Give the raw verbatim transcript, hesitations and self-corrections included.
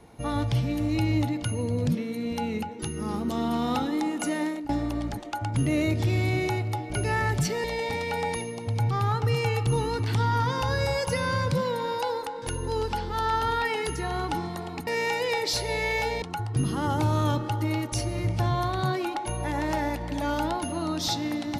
আখির কোণে আমায় যেন ডেকে গেছে, আমি কোথায় যাব কোথায় যাব এসে ভাবতেছি তাই একলা বসে।